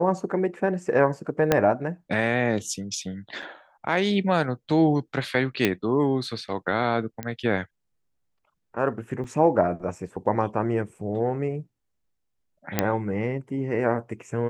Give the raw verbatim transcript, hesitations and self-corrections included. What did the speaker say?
um açúcar meio diferente. É um açúcar peneirado, né? É, sim, sim. Aí, mano, tu prefere o quê? Doce ou salgado? Como é que é? Cara, eu prefiro um salgado. Assim, se for pra matar minha fome, realmente é, tem que ser um